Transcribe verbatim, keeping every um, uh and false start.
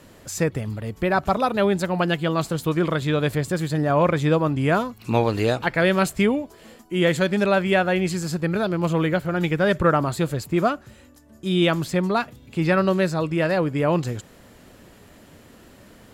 setembre. Per a parlar-ne avui ens acompanya aquí al nostre estudi el regidor de festes, Vicent Lleó. Regidor, bon dia. Molt bon dia. Acabem estiu i això de tindre la diada a inicis de setembre també ens obliga a fer una miqueta de programació festiva i em sembla que ja no només el dia deu i dia onze